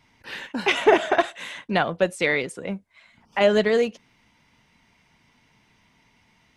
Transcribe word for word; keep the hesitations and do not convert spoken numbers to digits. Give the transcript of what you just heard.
No, but seriously, I literally